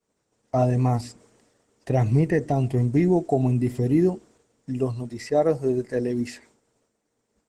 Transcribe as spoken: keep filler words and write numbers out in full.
Además, transmite tanto en vivo como en diferido los noticiarios de Televisa.